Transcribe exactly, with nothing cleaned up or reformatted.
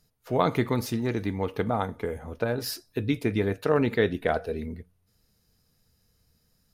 Fu anche consigliere di molte banche, hotels e ditte di elettronica e di catering.